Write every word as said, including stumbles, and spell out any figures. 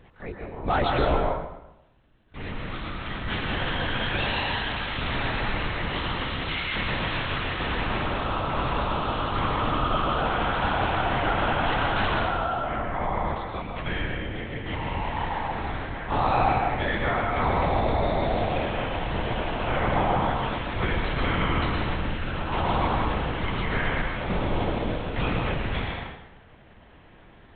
Maestro.